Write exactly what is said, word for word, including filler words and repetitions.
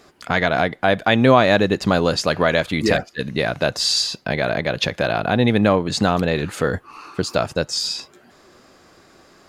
I got I, I I knew I added it to my list like right after you yeah. texted. Yeah, that's I got I got to check that out. I didn't even know it was nominated for for stuff. That's